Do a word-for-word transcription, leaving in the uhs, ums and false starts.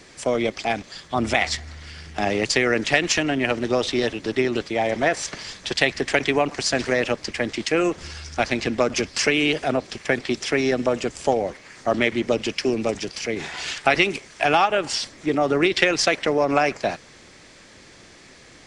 for your plan on V A T. Uh, it's your intention, and you have negotiated the deal with the I M F to take the twenty-one percent rate up to twenty-two, I think in budget three, and up to twenty-three in budget four, or maybe budget two and budget three. I think a lot of, you know, the retail sector won't like that.